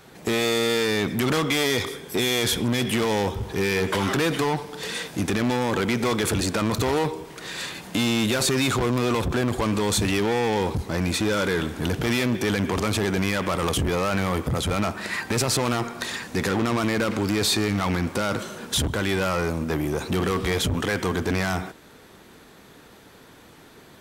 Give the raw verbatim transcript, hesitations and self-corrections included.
Eh, yo creo que es un hecho eh, concreto y tenemos, repito, que felicitarnos todos. Y ya se dijo en uno de los plenos cuando se llevó a iniciar el, el expediente la importancia que tenía para los ciudadanos y para las ciudadanas de esa zona, de que de alguna manera pudiesen aumentar su calidad de vida. Yo creo que es un reto que tenía